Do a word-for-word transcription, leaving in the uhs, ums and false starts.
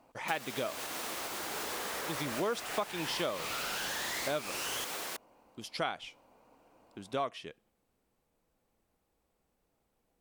had to go. It was the worst fucking show ever. It was trash. It was dog shit.